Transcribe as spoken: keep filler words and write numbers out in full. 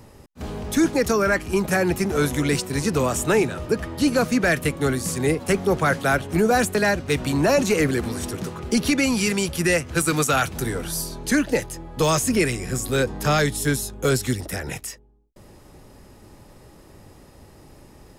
TürkNet olarak internetin özgürleştirici doğasına inandık, gigafiber teknolojisini teknoparklar, üniversiteler ve binlerce evle buluşturduk. iki bin yirmi ikide hızımızı arttırıyoruz. TürkNet, doğası gereği hızlı, taahhütsüz, özgür internet.